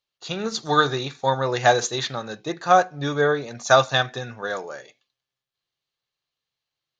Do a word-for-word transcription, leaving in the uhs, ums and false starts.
Kingsworthy formerly had a station on the Didcot, Newbury and Southampton Railway.